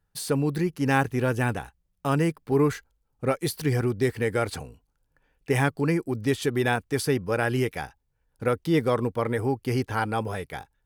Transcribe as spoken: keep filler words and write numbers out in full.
समुद्री किनारतिर जाँदा अनेक पुरुष र स्त्रीहरू देख्ने गर्छौँ, त्यहाँ कुनै उद्देश्यबिना त्यसै बरालिएका र के गर्नुपर्ने हो केही थाहा नभएका।